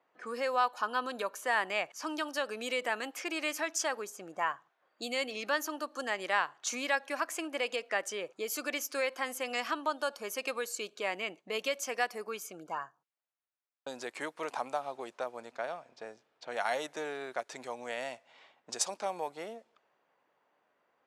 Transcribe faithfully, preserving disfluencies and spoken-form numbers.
교회와 광화문 역사 안에 성경적 의미를 담은 트리를 설치하고 있습니다. 이는 일반 성도뿐 아니라 주일학교 학생들에게까지 예수 그리스도의 탄생을 한 번 더 되새겨볼 수 있게 하는 매개체가 되고 있습니다. 이제 교육부를 담당하고 있다 보니까요. 이제 저희 아이들 같은 경우에 이제 성탄목이